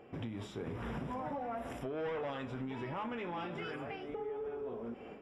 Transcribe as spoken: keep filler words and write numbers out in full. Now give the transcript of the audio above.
do you sing? Four. Four lines of music. How many lines are in?